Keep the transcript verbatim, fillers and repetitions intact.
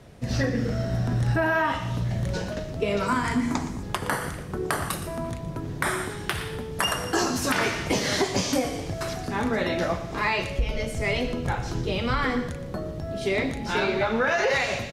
Game on. Oh, sorry. I'm ready, girl. All right, Candace, ready? Gotcha. Game on. You sure? You sure I'm, you're I'm ready.